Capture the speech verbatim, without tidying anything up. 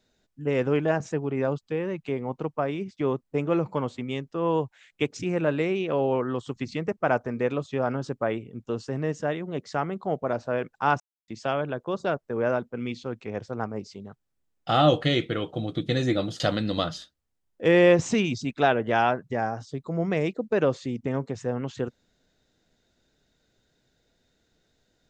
Le doy la seguridad a usted de que en otro país yo tengo los conocimientos que exige la ley o lo suficientes para atender a los ciudadanos de ese país. Entonces es necesario un examen como para saber, ah, si sabes la cosa, te voy a dar permiso de que ejerzas la medicina. Ah, ok, pero como tú tienes, digamos, examen nomás. Eh, sí, sí, claro, ya, ya soy como médico, pero sí tengo que hacer unos ciertos